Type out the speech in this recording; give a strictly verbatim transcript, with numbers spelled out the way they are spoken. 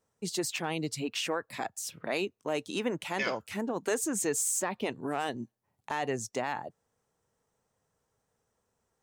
he's just trying to take shortcuts, right? Like even Kendall, yeah. Kendall, this is his second run at his dad.